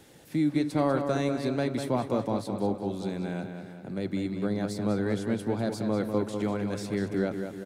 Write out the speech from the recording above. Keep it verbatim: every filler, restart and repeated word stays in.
few guitar things and maybe swap up on some vocals and uh, maybe even bring out some other instruments. We'll have some other folks joining us here throughout